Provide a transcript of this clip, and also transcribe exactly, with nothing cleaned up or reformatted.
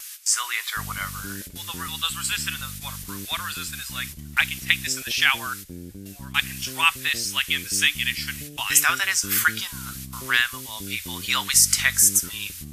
Zilliant or whatever. Well, the, well, there's resistant and there's waterproof. Water resistant is like, I can take this in the shower, or I can drop this like in the sink and it should be fine. Is that what that is? Freaking Rem of all people. He always texts me